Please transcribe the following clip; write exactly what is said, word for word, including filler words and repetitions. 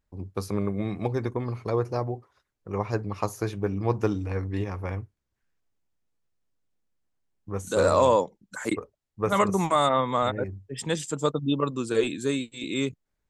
بس من ممكن تكون من حلاوة لعبه الواحد ما حسش بالمدة اللي لعب بيها، فاهم؟ بس ده اه ده حقيقي. انا بس برضو بس ما ما يعني عشناش في الفتره دي برضو زي زي ايه.